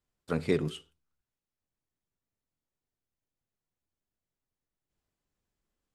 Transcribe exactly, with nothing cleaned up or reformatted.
extranjeros.